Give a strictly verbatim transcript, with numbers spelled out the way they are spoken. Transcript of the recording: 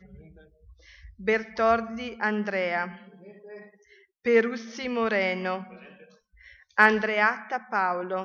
Bertoldi Andrea, Perussi Moreno, Andreatta Paolo,